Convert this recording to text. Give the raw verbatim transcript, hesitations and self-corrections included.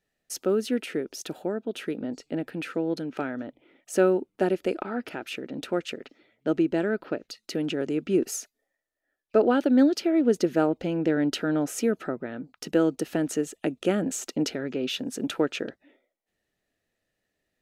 Expose your troops to horrible treatment in a controlled environment so that if they are captured and tortured, they'll be better equipped to endure the abuse. But while the military was developing their internal SEER program to build defenses against interrogations and torture,